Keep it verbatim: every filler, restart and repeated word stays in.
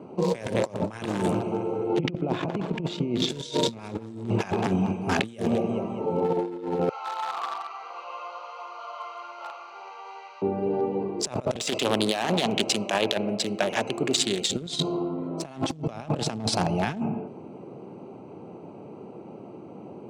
performali. Hiduplah hati kudus Yesus melalui hati Maria. Sahabat Residonian yang dicintai dan mencintai hati kudus Yesus, salam jumpa bersama saya